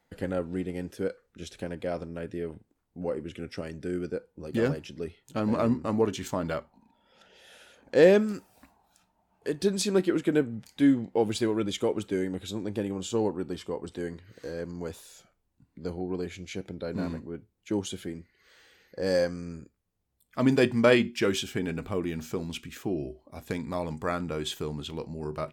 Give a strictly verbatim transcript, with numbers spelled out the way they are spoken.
kind of reading into it just to kind of gather an idea of what he was going to try and do with it, like yeah. allegedly. And, um, and and what did you find out? Um, it didn't seem like it was going to do obviously what Ridley Scott was doing, because I don't think anyone saw what Ridley Scott was doing um, with the whole relationship and dynamic mm. with Josephine. Um, I mean, they'd made Josephine and Napoleon films before. I think Marlon Brando's film is a lot more about